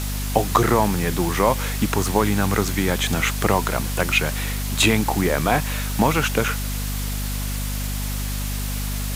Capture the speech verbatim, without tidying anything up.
ogromnie dużo i pozwoli nam rozwijać nasz program. Także dziękujemy. Możesz też